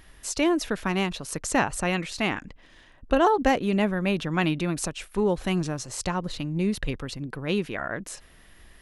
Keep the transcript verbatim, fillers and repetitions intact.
Stands for financial success, I understand. But I'll bet you never made your money doing such fool things as establishing newspapers in graveyards.